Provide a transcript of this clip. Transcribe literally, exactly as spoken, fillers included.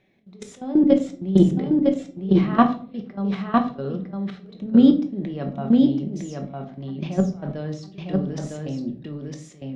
discern this need. Discern this need. We have to become we have to become to meet the above meet needs, the above needs, help others to help do the others same. Do the same.